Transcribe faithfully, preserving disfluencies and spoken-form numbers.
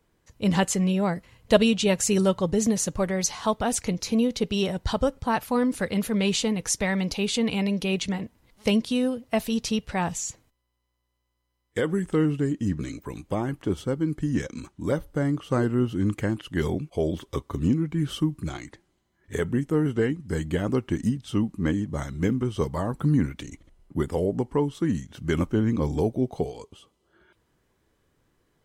In Hudson, New York, W G X C local business supporters help us continue to be a public platform for information, experimentation, and engagement. Thank you, F E T Press. Every Thursday evening from five to seven p.m., Left Bank Ciders in Catskill holds a community soup night. Every Thursday, they gather to eat soup made by members of our community, with all the proceeds benefiting a local cause.